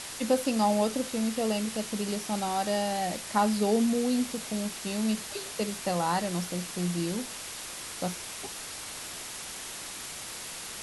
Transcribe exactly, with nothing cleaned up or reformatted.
Tipo assim, ó, um outro filme que eu lembro que a trilha sonora casou muito com o filme foi Interestelar, eu não sei se você viu.